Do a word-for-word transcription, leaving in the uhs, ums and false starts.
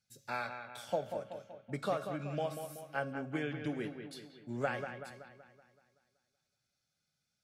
are covered, because we must and we will do it right.